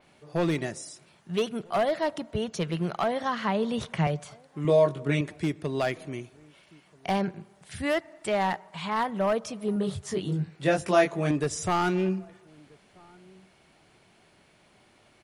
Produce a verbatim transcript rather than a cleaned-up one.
holiness. Wegen eurer Gebete, wegen eurer Heiligkeit. Lord, bring people like me. Ähm, führt der Herr Leute wie mich zu ihm. Just like when the sun